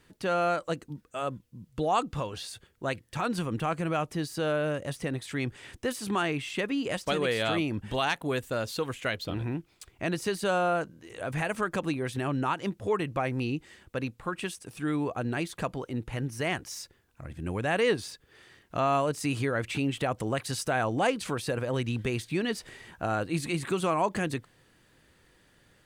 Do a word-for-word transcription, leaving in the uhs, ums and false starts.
uh, like uh, blog posts, like tons of them, talking about this uh, S ten Extreme. This is my Chevy S ten By the way, Extreme. Uh, black with uh, silver stripes on mm-hmm. it. And it says, uh, I've had it for a couple of years now, not imported by me, but he purchased through a nice couple in Penzance. I don't even know where that is. Uh, let's see here. I've changed out the Lexus-style lights for a set of L E D-based units. Uh, he goes on all kinds of